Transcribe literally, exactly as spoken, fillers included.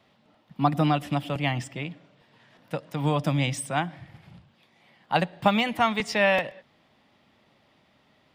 McDonald's na Floriańskiej. To, to było to miejsce. Ale pamiętam, wiecie,